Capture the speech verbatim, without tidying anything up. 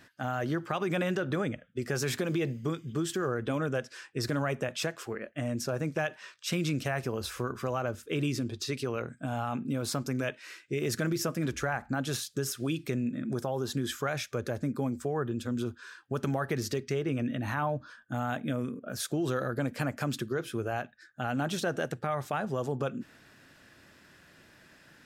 uh, you're probably going to end up doing it because there's going to be a bo- booster or a donor that is going to write that check for you. And so I think that changing calculus for, for a lot of A Ds in particular, um, you know, is something that is going to be something to track, not just this week and, and with all this news fresh, but I think going forward in terms of what the market is dictating and, and how, uh, you know, schools are, are going to kind of come to grips with that, uh, not just at the, at the Power Five level, but